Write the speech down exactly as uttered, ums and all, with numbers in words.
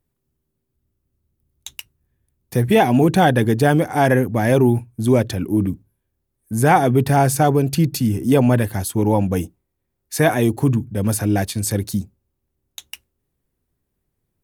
Tafiya a mota daga Jami'ar Bayero zuwa Tal'udu. Za a bi ta Sabon Titi yamma da Kasuwar Wambai, sai a yi kudu da Masallacin Sarki.